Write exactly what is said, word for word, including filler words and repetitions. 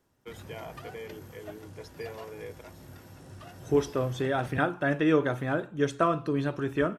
pues ya hacer el, el testeo de detrás. Justo, sí, al final, también te digo que al final yo he estado en tu misma posición